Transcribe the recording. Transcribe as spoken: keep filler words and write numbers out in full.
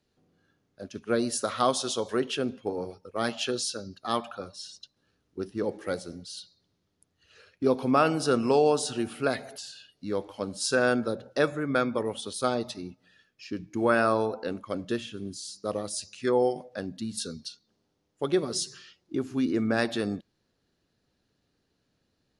and to grace the houses of rich and poor, the righteous and outcast, with your presence. Your commands and laws reflect your concern that every member of society should dwell in conditions that are secure and decent. Forgive us if we imagined